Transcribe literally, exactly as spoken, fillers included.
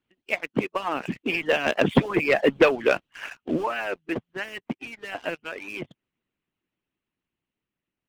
الاعتبار إلى سوريا الدولة، وبالذات إلى الرئيس